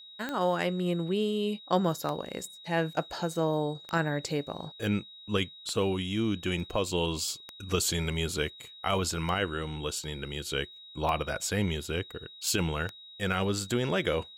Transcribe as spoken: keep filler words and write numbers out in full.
Now, I mean, we almost always have a puzzle on our table. And like, so you doing puzzles, listening to music, I was in my room listening to music, a lot of that same music or similar, and I was doing Lego.